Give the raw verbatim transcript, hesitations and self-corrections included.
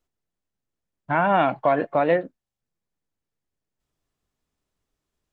हाँ college college